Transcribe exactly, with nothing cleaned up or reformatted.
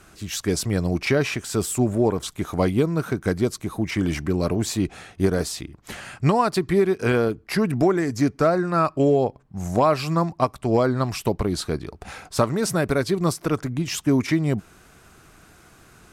Практическая смена учащихся суворовских военных и кадетских училищ Белоруссии и России. Ну а теперь э, чуть более детально о важном, актуальном, что происходило. Совместное оперативно-стратегическое учение